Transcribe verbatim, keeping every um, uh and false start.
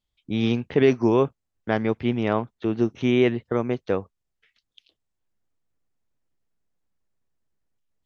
e entregou, na minha opinião, tudo o que ele prometeu.